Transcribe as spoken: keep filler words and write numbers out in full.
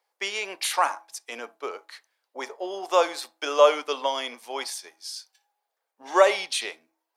being trapped in a book with all those below-the-line voices, raging